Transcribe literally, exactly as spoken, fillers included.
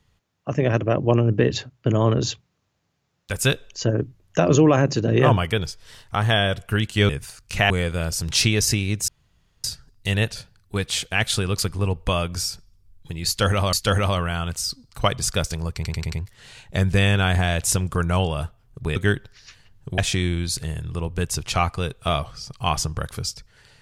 I think I had about one and a bit bananas. That's it? So that was all I had today, yeah. Oh, my goodness. I had Greek yogurt with, cat with uh, some chia seeds in it, which actually looks like little bugs when you stir it all, stir it all around. It's quite disgusting looking. And then I had some granola with yogurt, cashews, and little bits of chocolate. Oh, awesome breakfast.